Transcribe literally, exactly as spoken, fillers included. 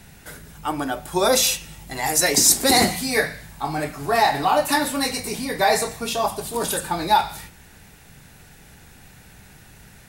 I'm going to push, and as I spin here, I'm going to grab. And a lot of times when I get to here, guys will push off the floor, start coming up.